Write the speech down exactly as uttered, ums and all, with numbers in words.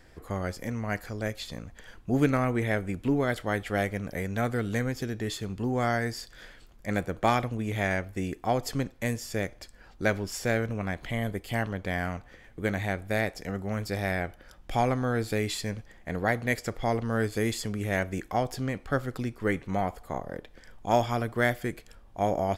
cards in my collection. Moving on, we have the Blue Eyes White Dragon, another limited edition Blue Eyes. And at the bottom, we have the Ultimate Insect level seven. When I pan the camera down, we're going to have that, and we're going to have Polymerization. And right next to Polymerization, we have the Ultimate Perfectly Great Moth card. All holographic, all